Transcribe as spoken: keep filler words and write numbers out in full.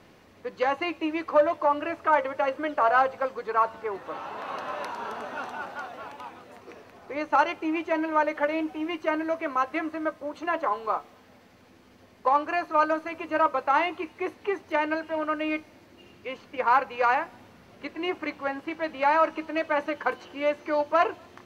तो जैसे ही टीवी खोलो कांग्रेस का एडवर्टाइजमेंट आ रहा है आजकल गुजरात के ऊपर। तो ये सारे टीवी चैनल वाले खड़े, इन टीवी चैनलों के माध्यम से मैं पूछना चाहूंगा कांग्रेस वालों से कि जरा बताएं कि किस किस चैनल पे उन्होंने ये इश्तिहार दिया है, कितनी फ्रीक्वेंसी पे दिया है और कितने पैसे खर्च किए इसके ऊपर,